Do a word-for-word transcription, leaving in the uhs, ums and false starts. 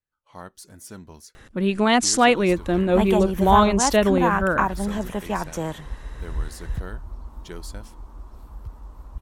harps and cymbals. But he glanced slightly at them, though he looked long and steadily at her. There were Zikr, Joseph,